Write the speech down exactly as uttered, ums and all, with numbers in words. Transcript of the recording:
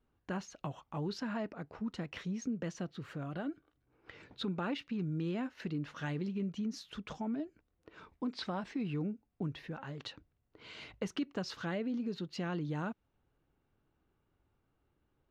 das auch außerhalb akuter Krisen besser zu fördern, zum Beispiel mehr für den Freiwilligendienst zu trommeln, und zwar für Jung und für Alt. Es gibt das Freiwillige Soziale Jahr